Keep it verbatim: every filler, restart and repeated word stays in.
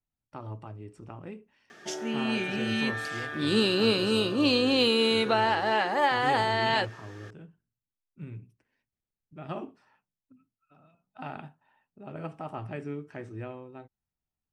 大老板也知道，哎，他之前做实验，一百好的，嗯，然后啊，然后那个大反派就开始要让